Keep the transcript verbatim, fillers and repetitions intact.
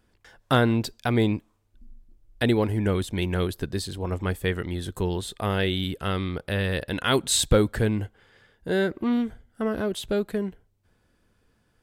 And, I mean, anyone who knows me knows that this is one of my favourite musicals. I am a, an outspoken... Uh, mm, am I outspoken?